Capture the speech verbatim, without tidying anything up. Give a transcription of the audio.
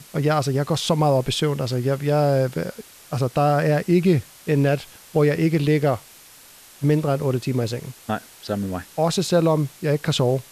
og jeg, altså, jeg går så meget op i søvn. Altså, jeg, jeg, altså, der er ikke en nat, hvor jeg ikke ligger mindre end otte timer i sengen. Nej, sammen med mig. Også selvom jeg ikke kan sove.